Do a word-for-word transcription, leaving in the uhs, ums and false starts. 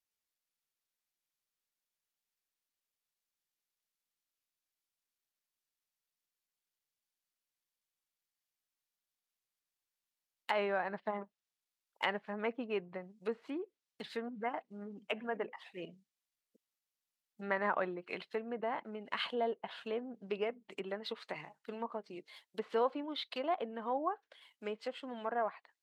أيوه أنا فاهمة أنا فاهماكِ جدًا. بُصّي، الفيلم ده من أجمد الأفلام. ما أنا هاقول لِك، الفيلم ده من أحلى الأفلام بجد اللي أنا شُفتها، فيلم خطير، بس هو فيه مشكلة إن هو ما يتشافش من مرّة واحدة.